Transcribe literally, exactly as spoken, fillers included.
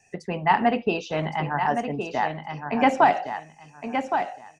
between that medication and her husband's death. And guess what? And guess what?